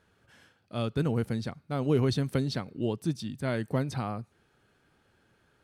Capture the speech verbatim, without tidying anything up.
呃，等等我会分享。那我也会先分享我自己在观察